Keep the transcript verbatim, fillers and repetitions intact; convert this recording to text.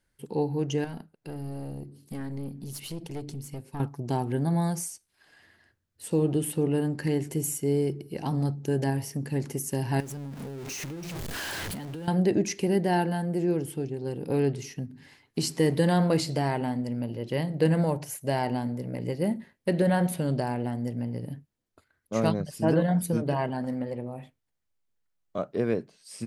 O hoca e, yani hiçbir şekilde kimseye farklı davranamaz. Sorduğu soruların kalitesi, anlattığı dersin kalitesi her zaman ölçülür. Yani dönemde üç kere değerlendiriyoruz hocaları, öyle düşün. İşte dönem başı değerlendirmeleri, dönem ortası değerlendirmeleri ve dönem sonu değerlendirmeleri. Şu an Aynen. mesela Sizde dönem sonu sizde değerlendirmeleri var. A- evet.